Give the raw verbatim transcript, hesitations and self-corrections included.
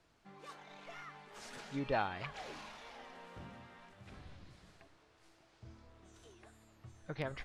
You die. Okay, I'm